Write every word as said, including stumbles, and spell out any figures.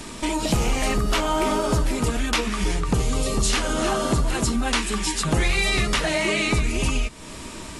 예뻐 그녀를 보면 난 미쳐 하지만 이젠 지쳐